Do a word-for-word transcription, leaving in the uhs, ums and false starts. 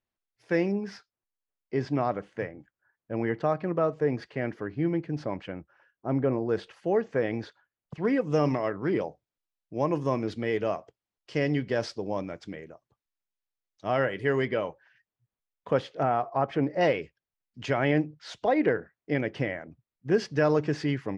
things is not a thing. And we are talking about things canned for human consumption. I'm going to list four things. Three of them are real. One of them is made up. Can you guess the one that's made up? All right, here we go. Question, uh, option A, giant spider in a can. This delicacy from